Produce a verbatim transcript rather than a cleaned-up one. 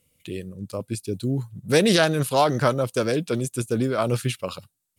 stehen. Und da bist ja du, wenn ich einen fragen kann auf der Welt, dann ist das der liebe Arno Fischbacher.